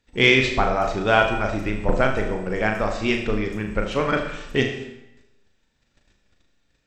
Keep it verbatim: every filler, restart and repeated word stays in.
Es para la ciudad una cita importante, congregando a ciento diez mil personas. Eh,